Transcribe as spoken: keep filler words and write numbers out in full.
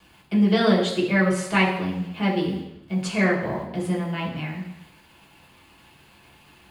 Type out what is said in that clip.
In the village, the air was stifling, heavy, and terrible as in a nightmare.